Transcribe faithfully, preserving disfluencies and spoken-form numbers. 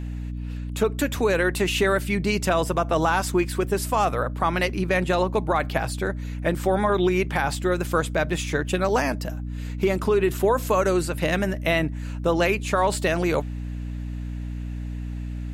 took to Twitter to share a few details about the last weeks with his father, a prominent evangelical broadcaster and former lead pastor of the First Baptist Church in Atlanta. He included four photos of him and, and the late Charles Stanley